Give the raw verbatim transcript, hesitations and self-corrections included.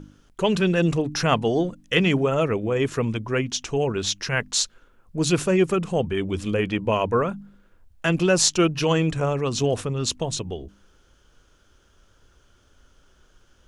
Continental travel, anywhere away from the great tourist tracts, was a favoured hobby with Lady Barbara, and Leicester joined her as often as possible.